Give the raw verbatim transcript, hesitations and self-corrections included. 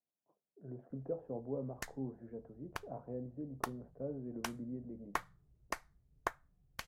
Le sculpteur sur bois Marko Vujatović a réalisé l'iconostase et le mobilier de l'église.